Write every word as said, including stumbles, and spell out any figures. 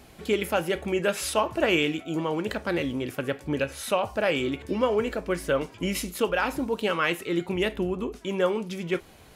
que ele fazia comida só pra ele, em uma única panelinha, ele fazia comida só pra ele, uma única porção, e se sobrasse um pouquinho a mais, ele comia tudo e não dividia